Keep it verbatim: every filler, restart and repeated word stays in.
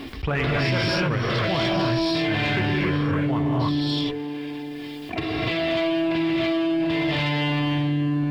Playing separate twice and once.